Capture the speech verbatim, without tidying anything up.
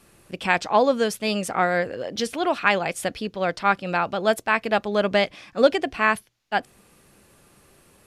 the catch. All of those things are just little highlights that people are talking about. But let's back it up a little bit and look at the path that